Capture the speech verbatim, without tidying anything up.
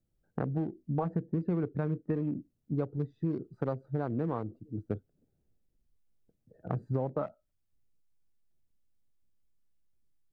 Ya bu bahsettiğin şey böyle piramitlerin yapılışı sırası falan değil mi antik Mısır? Ya siz orada